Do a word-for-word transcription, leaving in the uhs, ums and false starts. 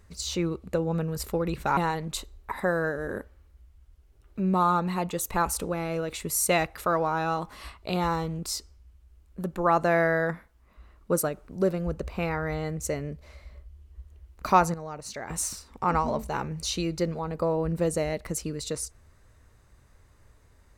She, the woman was forty-five, and her mom had just passed away. Like, she was sick for a while, and the brother was like living with the parents and causing a lot of stress on mm-hmm. all of them. She didn't want to go and visit because he was just